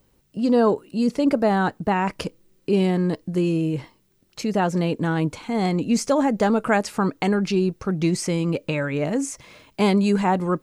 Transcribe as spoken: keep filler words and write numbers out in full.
You know, you think about back in the two thousand eight, nine, ten, you still had Democrats from energy-producing areas, and you had